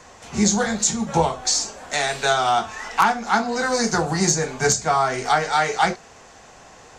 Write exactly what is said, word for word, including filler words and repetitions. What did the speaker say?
He's written two books, and uh, I'm I'm literally the reason this guy I I. I